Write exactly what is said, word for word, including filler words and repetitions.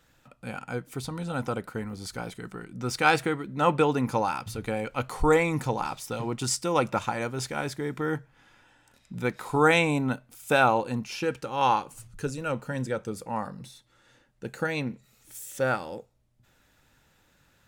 Yeah, I, for some reason I thought a crane was a skyscraper. The skyscraper, no building collapsed, okay? A crane collapsed, though, which is still like the height of a skyscraper. The crane fell and chipped off, because, you know, cranes got those arms. The crane fell